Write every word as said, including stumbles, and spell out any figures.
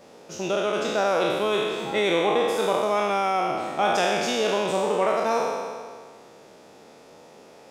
सुंदर करुच्ची रोबोटिक्स बर्तमान चली सब बड़ कथा